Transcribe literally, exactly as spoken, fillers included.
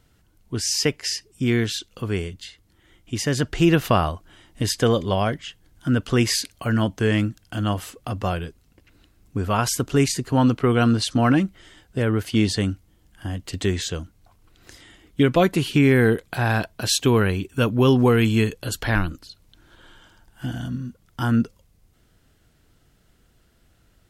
was six years of age. He says a paedophile is still at large and the police are not doing enough about it. We've asked the police to come on the programme this morning. They are refusing uh, to do so. You're about to hear uh, a story that will worry you as parents. Um, and